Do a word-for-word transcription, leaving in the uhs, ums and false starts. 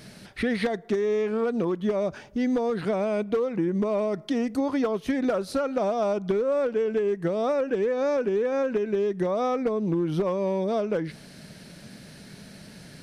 Chez Jacques et Renaudia, il mangera un doluma qui courant sur la salade. Allez les gars, allez, allez, allez les gars, on nous en allège.